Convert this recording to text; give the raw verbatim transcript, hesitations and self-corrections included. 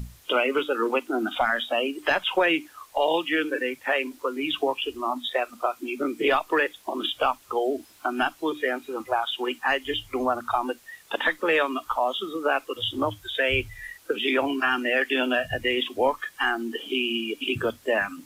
drivers that are waiting on the far side. That's why all during the daytime, when these works are going on at seven o'clock in the evening, they operate on a stop-go, and that was the incident last week. I just don't want to comment particularly on the causes of that, but it's enough to say there was a young man there doing a, a day's work, and he he got um,